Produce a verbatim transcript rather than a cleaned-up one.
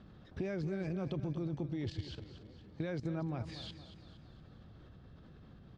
Χρειάζεται να το αποκωδικοποιήσεις. Χρειάζεται να μάθεις.